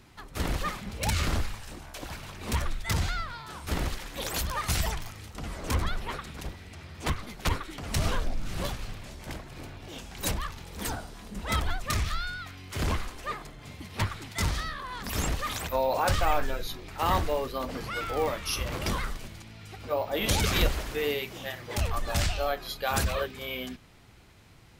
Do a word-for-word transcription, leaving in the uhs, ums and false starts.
Oh, I found uh, some combos on this Delora chick. So I used to be a big fan of Mortal Kombat, so I just got another game.